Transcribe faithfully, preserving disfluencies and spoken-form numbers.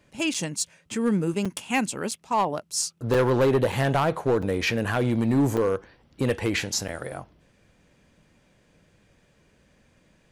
patients to removing cancerous polyps. They're related to hand-eye coordination and how you maneuver in a patient scenario.